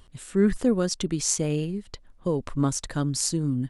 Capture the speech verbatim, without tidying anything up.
If Reuther was to be saved, hope must come soon.